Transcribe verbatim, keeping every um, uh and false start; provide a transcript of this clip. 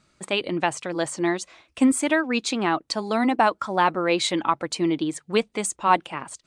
estate investor listeners, consider reaching out to learn about collaboration opportunities with this podcast.